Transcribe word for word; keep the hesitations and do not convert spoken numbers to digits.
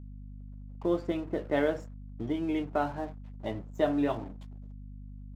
Koh Seng Kiat Terence Linn In Hua and Sam Leong